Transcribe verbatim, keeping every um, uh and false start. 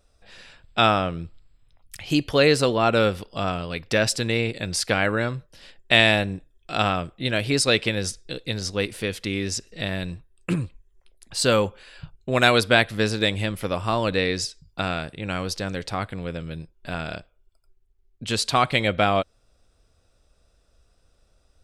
Um, he plays a lot of uh, like Destiny and Skyrim, and uh, you know, he's like in his in his late fifties, and so when I was back visiting him for the holidays, uh, you know, I was down there talking with him and uh, just talking about